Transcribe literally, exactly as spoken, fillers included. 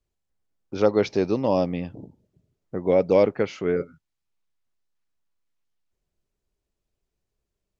Já gostei do nome. Eu adoro cachoeira.